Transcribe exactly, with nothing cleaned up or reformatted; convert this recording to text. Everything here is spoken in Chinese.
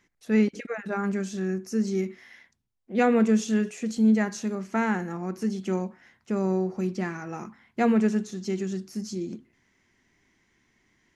所以基本上就是自己，要么就是去亲戚家吃个饭，然后自己就就回家了，要么就是直接就是自己